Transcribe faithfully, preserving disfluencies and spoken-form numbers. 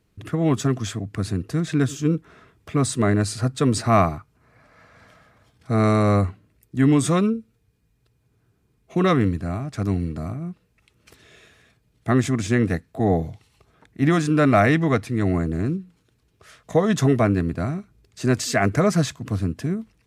표본 오차는 구십오 퍼센트, 신뢰 수준 플러스 마이너스 사 점 사. 어, 유무선 혼합입니다. 자동응답. 방식으로 진행됐고, 의료진단 라이브 같은 경우에는 거의 정반대입니다. 지나치지 않다가 사십구 퍼센트,